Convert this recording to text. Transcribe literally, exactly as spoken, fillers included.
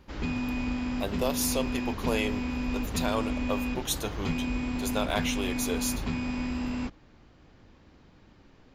And thus some people claim that the town of Buxtehude does not actually exist.